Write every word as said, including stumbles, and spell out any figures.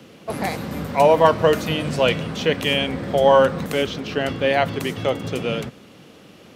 Okay. All of our proteins like chicken, pork, fish, and shrimp, they have to be cooked to the